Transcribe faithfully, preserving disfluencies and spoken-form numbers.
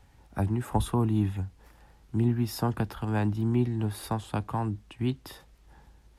Avenue François Olive, mille huit cent quatre-vingt-dix mille neuf cent cinquante-huit